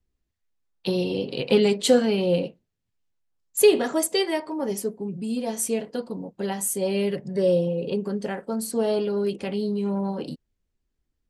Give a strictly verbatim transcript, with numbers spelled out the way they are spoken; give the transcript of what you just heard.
Eh, el hecho de, sí, bajo esta idea como de sucumbir a cierto como placer, de encontrar consuelo y cariño